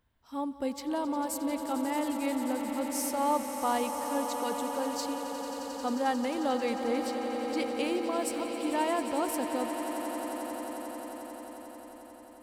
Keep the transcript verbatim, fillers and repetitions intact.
हम पछिला मासमे कमायल गेल लगभग सब पाइ खर्च कऽ चुकल छी। हमरा नहि लगैत अछि जे एहि मास हम किराया दऽ सकब।